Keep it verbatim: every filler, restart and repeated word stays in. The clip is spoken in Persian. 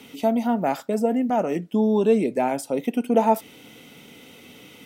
کمی هم وقت بذاریم برای دوره درس هایی که تو طول هفته